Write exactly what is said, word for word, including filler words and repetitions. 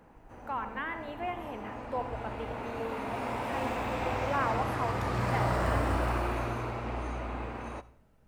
ก่อนหน้านี้ก็ยังเห็นตัวปกติดีใครรู้ล่ะว่าเขาคิดแบบนั้น